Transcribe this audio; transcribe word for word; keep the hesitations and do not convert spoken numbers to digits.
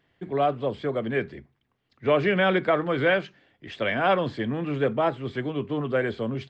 vinculados ao seu gabinete. Jorginho Melo e Carlos Moisés estranharam-se num dos debates do segundo turno da eleição no Estado.